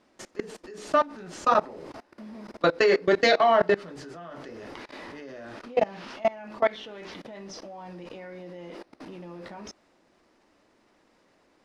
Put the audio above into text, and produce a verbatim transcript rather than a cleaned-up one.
it's, it's something subtle, mm-hmm. but there but there are differences, aren't there? Yeah. Yeah, and I'm quite sure it depends on the area that you know it comes from.